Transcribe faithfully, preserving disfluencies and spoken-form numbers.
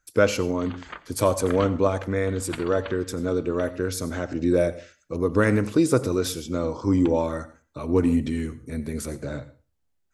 special one to talk to one Black man as a director to another director. So I'm happy to do that. But, but Brandon, please let the listeners know who you are, uh, what do you do, and things like that.